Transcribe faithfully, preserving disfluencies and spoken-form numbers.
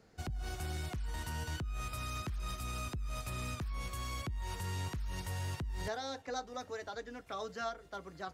যারা খেলাধুলা করে তাদের জন্য ট্রাউজার, তারপর